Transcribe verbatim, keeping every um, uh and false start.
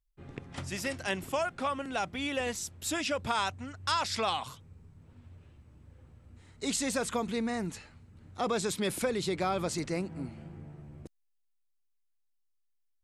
Sie sind ein vollkommen labiles Psychopathen-Arschloch. Ich sehe es als Kompliment. Aber es ist mir völlig egal, was Sie denken.